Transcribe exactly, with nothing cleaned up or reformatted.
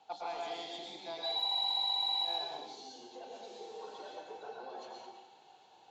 pra gente que tá aqui. É.